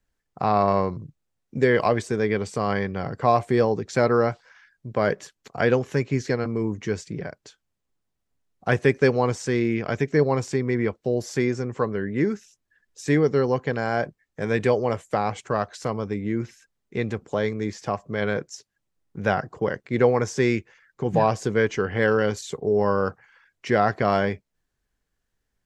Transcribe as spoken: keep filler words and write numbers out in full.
Um, they obviously they got to sign uh, Caulfield, et cetera. But I don't think he's going to move just yet. I think they want to see. I think they want to see maybe a full season from their youth, see what they're looking at, and they don't want to fast track some of the youth into playing these tough minutes that quick. You don't want to see Kovacevic yeah. or Harris or Jacky